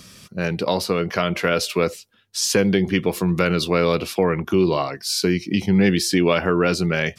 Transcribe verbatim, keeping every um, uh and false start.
and also in contrast with sending people from Venezuela to foreign gulags. So you, you can maybe see why her resume